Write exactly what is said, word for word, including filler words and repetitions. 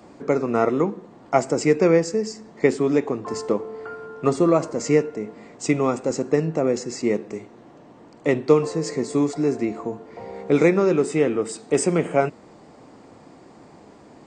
¿Perdonarlo? ¿Hasta siete veces? Jesús le contestó, no solo hasta siete, sino hasta setenta veces siete. Entonces Jesús les dijo, el reino de los cielos es semejante